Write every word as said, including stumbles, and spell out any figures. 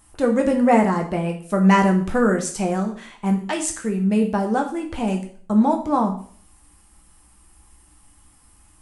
A ribbon red I beg for Madame Purr's tail, and ice cream made by lovely Peg, a Mont Blanc.